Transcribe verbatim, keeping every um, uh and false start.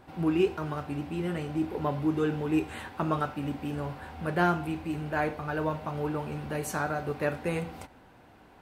muli ang mga Pilipino, na hindi po mabudol muli ang mga Pilipino. Madam V P Inday, pangalawang Pangulong Inday Sara Duterte,